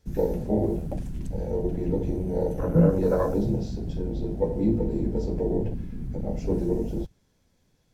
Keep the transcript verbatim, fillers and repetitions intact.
Going forward, uh, we'll be looking uh, primarily at our business in terms of what we believe as a board, and I'm sure developers